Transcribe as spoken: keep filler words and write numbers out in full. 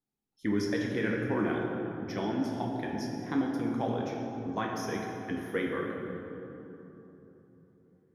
He was educated at Cornell, Johns Hopkins, Hamilton College, Leipzig, and Freiburg.